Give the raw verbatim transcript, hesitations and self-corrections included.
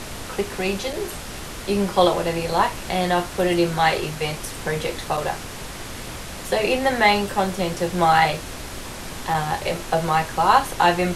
click regions. You can call it whatever you like, and I've put it in my events project folder. So in the main content of my uh, of my class, I've